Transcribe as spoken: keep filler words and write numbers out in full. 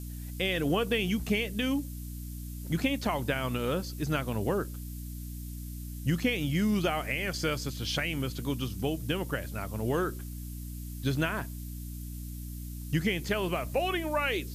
And one thing you can't do, you can't talk down to us. It's not going to work. You can't use our ancestors to shame us to go just vote Democrats. It's not going to work. Just not. You can't tell us about voting rights.